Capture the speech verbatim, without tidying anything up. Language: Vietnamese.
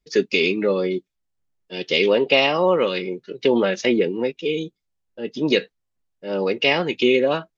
sự kiện rồi uh, chạy quảng cáo rồi nói chung là xây dựng mấy cái uh, chiến dịch uh, quảng cáo này kia đó.